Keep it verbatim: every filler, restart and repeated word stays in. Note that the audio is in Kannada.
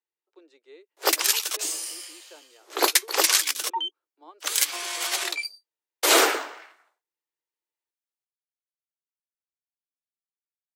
ಪುಂಜಿಗೆ ಈಶಾನ್ಯ ಮಾನ್ಸೂನ್